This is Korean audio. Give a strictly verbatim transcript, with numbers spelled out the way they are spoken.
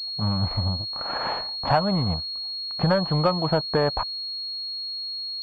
음, 장은희님, 지난 중간고사 때